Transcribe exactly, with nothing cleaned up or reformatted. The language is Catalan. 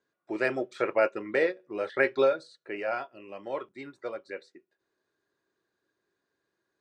Podem observar també les regles que hi ha en l'amor dins de l'exèrcit.